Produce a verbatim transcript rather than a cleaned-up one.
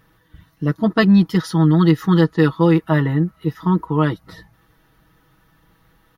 La compagnie tire son nom des fondateurs Roy Allen et Frank Wright.